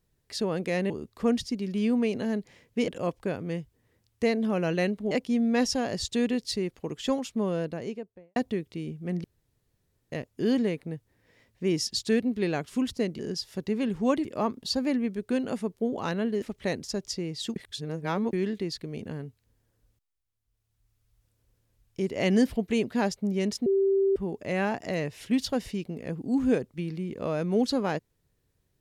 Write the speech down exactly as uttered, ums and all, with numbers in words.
så han gerne kunstigt i live, mener han, ved et opgør med. Den holder landbrug at give masser af støtte til produktionsmåder, der ikke er bæredygtige, men er ødelæggende. Hvis støtten blev lagt fuldstændig, for det vil hurtigt om, så vil vi begynde at forbruge anderledes for planter til sukker og gamle kølediske, mener han. Et andet problem, Carsten Jensen på, er, at flytrafikken er uhørt billig, og at motorvej